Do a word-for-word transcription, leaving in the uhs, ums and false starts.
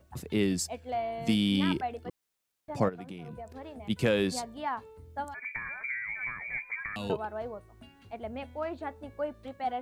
is the part of the game, because